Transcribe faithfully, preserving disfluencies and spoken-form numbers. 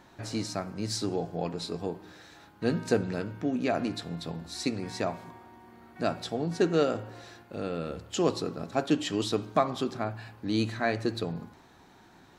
际上你死我活的时候，人怎能不压力重重，心灵消化？那从这个呃作者呢，他就求神帮助他离开这种